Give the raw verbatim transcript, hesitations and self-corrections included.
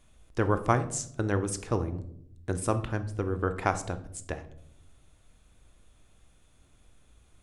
There were fights and there was killing, and sometimes the river cast up its dead.